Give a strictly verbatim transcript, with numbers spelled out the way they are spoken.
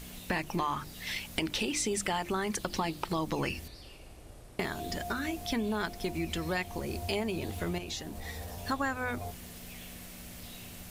Beck Law, and K C's guidelines apply globally. And I cannot give you directly any information. However,